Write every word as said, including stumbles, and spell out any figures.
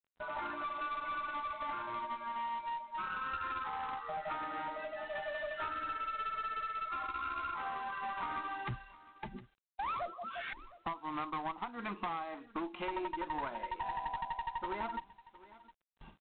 Puzzle number one hundred five, bouquet giveaway. So we have a